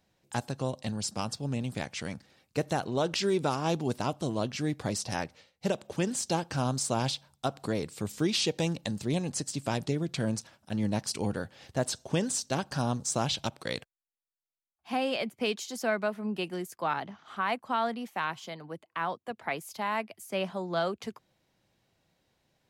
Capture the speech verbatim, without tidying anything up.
ethical, and responsible manufacturing. Get that luxury vibe without the luxury price tag. Hit up quince.com slash upgrade for free shipping and three sixty-five day returns on your next order. That's quince.com slash upgrade. Hey, it's Paige DeSorbo from Giggly Squad. High quality fashion without the price tag. Say hello to...